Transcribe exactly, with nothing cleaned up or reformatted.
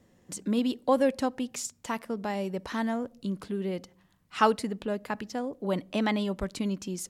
Maybe other topics tackled by the panel included how to deploy capital when M and A opportunities